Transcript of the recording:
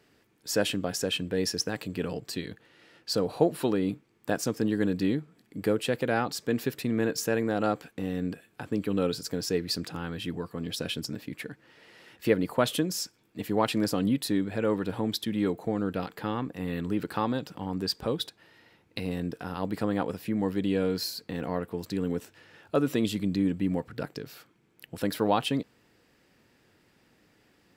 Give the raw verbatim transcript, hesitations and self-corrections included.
session by session basis, that can get old too. So hopefully that's something you're going to do. Go check it out, spend fifteen minutes setting that up, and I think you'll notice it's going to save you some time as you work on your sessions in the future. If you have any questions, if you're watching this on YouTube, head over to home studio corner dot com and leave a comment on this post, and uh, I'll be coming out with a few more videos and articles dealing with other things you can do to be more productive. Well, thanks for watching.